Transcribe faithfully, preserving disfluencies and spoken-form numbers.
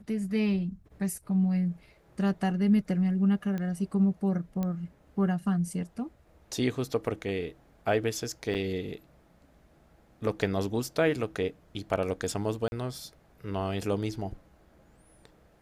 antes de, pues, como de tratar de meterme a alguna carrera así como por, por, por afán, ¿cierto? Sí, justo porque hay veces que lo que nos gusta y lo que y para lo que somos buenos no es lo mismo.